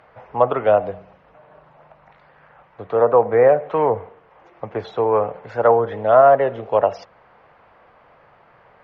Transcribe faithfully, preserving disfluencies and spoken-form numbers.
Madrugada. doutor Adalberto, uma pessoa extraordinária, de um coração